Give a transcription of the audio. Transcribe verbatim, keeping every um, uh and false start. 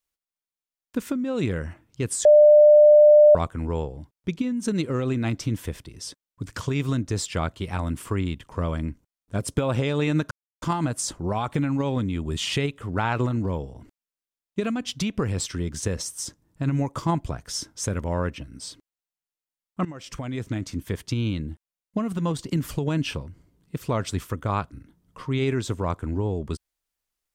The familiar, yet rock and roll begins in the early nineteen fifties, with Cleveland disc jockey Alan Freed crowing, "That's Bill Haley and the Comets rockin' and rollin' you with shake, rattle, and roll." Yet a much deeper history exists, and a more complex set of origins. On March twentieth, nineteen fifteen, one of the most influential, if largely forgotten, creators of rock and roll was